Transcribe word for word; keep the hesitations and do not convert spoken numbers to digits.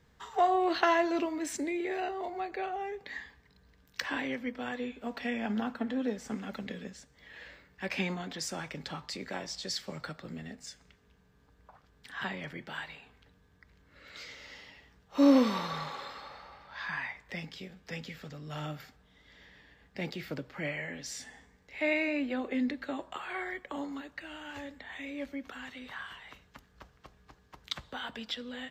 Oh, hi, little Miss Nia. Oh, my God. Hi, everybody. Okay, I'm not going to do this. I'm not going to do this. I came on just so I can talk to you guys just for a couple of minutes. Hi, everybody. Whew. Hi. Thank you. Thank you for the love. Thank you for the prayers. Hey, yo, Indigo Art. Oh, my God. Hey, everybody. Hi. Bobby Gillette.